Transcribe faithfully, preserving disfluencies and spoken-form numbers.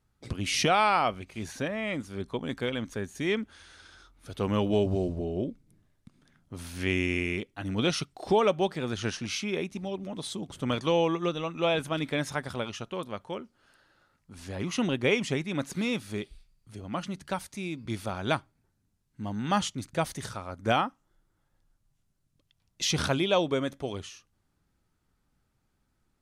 פרישה וקריס היינס וכל מיני כאלה מצייצים, ואתה אומר וואו וואו וואו, ואני מודה שכל הבוקר הזה של שלישי הייתי מאוד מאוד עסוק, זאת אומרת לא, לא, לא, לא היה זמן להיכנס אחר כך לרשתות והכל, והיו שם רגעים שהייתי עם עצמי ו, וממש נתקפתי בבעלה, ממש נתקפתי חרדה, שחלילה הוא באמת פורש.